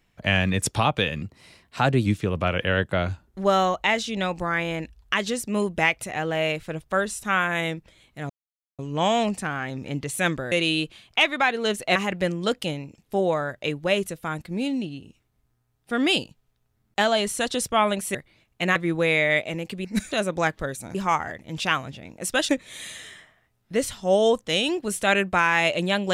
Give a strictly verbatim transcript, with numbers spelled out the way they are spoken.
and it's popping. How do you feel about it, Erica? Well, as you know, Brian, I just moved back to L A for the first time in a long time in December. Everybody lives, and I had been looking for a way to find community for me. L A is such a sprawling city and everywhere, and it could be, as a Black person, hard and challenging, especially. This whole thing was started by a young lady